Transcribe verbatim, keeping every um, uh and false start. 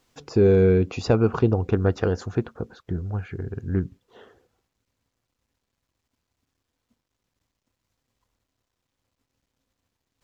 Euh, tu sais à peu près dans quelle matière elles sont faites ou pas? Parce que moi, je le.